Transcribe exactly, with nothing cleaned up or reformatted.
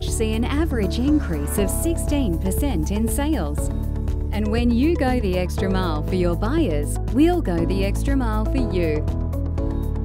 see an average increase of sixteen percent in sales. And when you go the extra mile for your buyers, we'll go the extra mile for you.